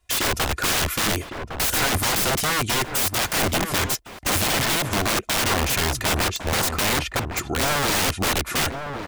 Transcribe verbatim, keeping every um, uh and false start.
Shelter coming free. Service until you get stuck in defense. If you have the right auto insurance coverage, this crash could really make it free.